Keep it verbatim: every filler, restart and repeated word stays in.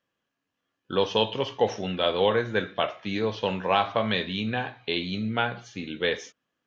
Los otros cofundadores del partido son Rafa Medina e Inma Silvestre.